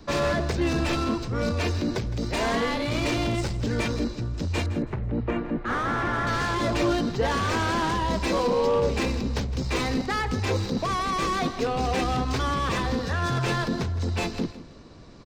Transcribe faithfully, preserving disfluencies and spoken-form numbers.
To prove that it's true, I would die for you, and that's why you're my